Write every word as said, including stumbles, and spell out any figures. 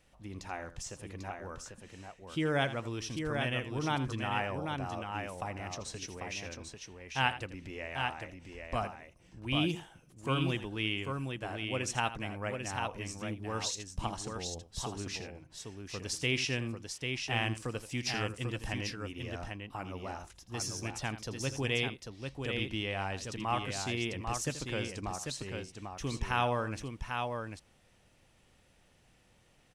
the entire Pacifica the entire network. Pacifica network. Here at Revolutions Here Per at Minute, Revolutions we're not in denial we're not in denial the financial situation, financial situation at W B A I. At W B A I. But we but firmly we believe firmly that believe what is happening right what is now happening is the right worst is possible, worst solution, solution for the station, for the station and for the future of independent media independent on the left. This is an attempt to liquidate W B A I's democracy and Pacifica's democracy to empower and to empower and